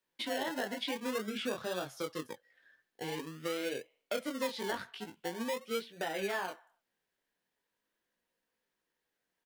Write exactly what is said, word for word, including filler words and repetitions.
שלהם, ועדיף שיתנו למישהו אחר לעשות את זה. ועצם זה שלך, כי באמת יש בעיה